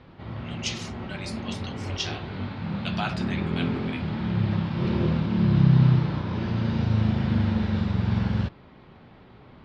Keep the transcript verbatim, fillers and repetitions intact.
Non ci fu una risposta ufficiale da parte del governo greco.